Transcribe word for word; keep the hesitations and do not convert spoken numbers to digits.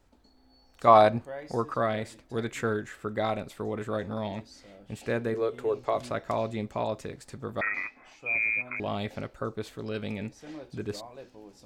God or Christ or the church for guidance for what is right and wrong. Instead, they look toward pop psychology and politics to provide life and a purpose for living in the dis-